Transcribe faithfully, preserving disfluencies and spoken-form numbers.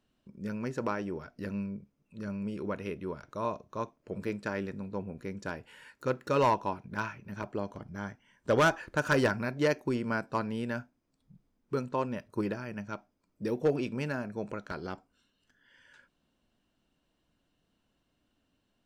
ยังไม่สบายอยู่อ่ะยังยังมีอุบัติเหตุอยู่อ่ะก็ก็ผมเกรงใจเรียนตรงๆผมเกรงใจก็ก็รอก่อนได้นะครับรอก่อนได้แต่ว่าถ้าใครอยากนัดแยกคุยมาตอนนี้นะเบื้องต้นเนี่ยคุยได้นะครับเดี๋ยวคงอีกไม่นานคงประกาศรับ